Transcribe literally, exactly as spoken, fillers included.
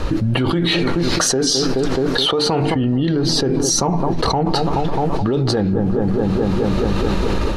Druxxès, soixante-huit mille sept cent trente Blotzen.